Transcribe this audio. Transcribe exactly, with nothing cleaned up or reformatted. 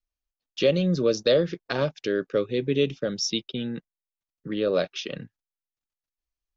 Jennings was thereafter prohibited from seeking re-election.